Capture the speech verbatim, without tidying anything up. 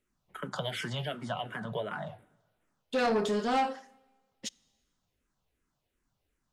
可可能时间上比较安排得过来。对啊，我觉得